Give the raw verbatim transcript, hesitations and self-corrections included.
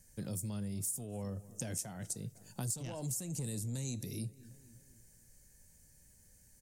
of money for their charity. And so yeah. what I'm thinking is maybe